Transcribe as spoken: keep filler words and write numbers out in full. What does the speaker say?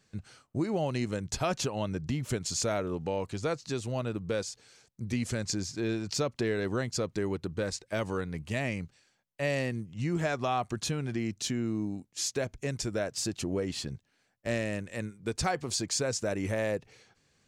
we won't even touch on the defensive side of the ball because that's just one of the best defenses. It's up there. It ranks up there with the best ever in the game. And you had the opportunity to step into that situation. And and the type of success that he had,